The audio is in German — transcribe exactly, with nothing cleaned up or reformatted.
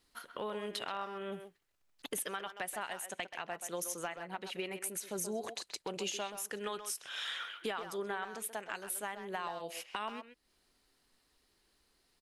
und ähm, ist immer noch besser, als direkt arbeitslos zu sein. Dann habe ich wenigstens versucht und die Chance genutzt. Ja, und so nahm das dann alles seinen Lauf. Ähm,